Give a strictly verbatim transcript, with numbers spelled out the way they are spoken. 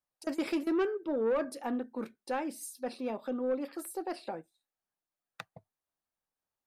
Dydych chi ddim yn bod yn gwrtais, felly ewch yn ôl i'ch ystafelloedd.